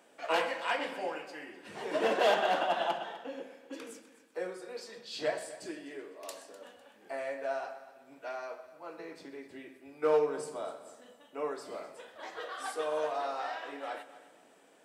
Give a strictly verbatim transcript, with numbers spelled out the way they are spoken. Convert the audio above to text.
I can, I can forward it to you. just, it was initially just to you also. And uh, uh, one day, two days, three days, no response. No response. So, uh, you know, I